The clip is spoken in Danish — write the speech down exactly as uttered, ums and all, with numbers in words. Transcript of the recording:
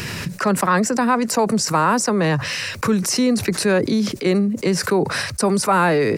konference, der har vi Torben Svare, som er politiinspektør i N S K. Torben Svare,